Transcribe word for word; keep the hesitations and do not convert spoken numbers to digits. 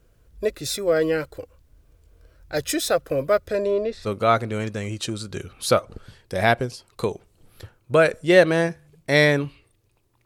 So God can do anything he chooses to do. So that happens. Cool. But yeah, man. And